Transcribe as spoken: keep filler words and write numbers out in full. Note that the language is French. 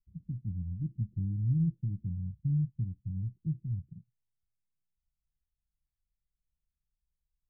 Il se faisait député, ministre des Commerces, ministre des Finances et sénateur.